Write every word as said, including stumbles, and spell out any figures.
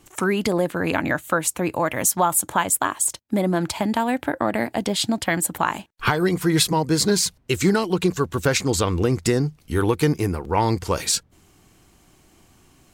Free delivery on your first three orders while supplies last. Minimum ten dollars per order. Additional terms apply. Hiring for your small business? If you're not looking for professionals on LinkedIn, you're looking in the wrong place.